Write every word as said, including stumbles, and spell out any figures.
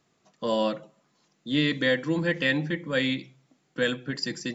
और ये बेडरूम है ten feet by twelve feet six inch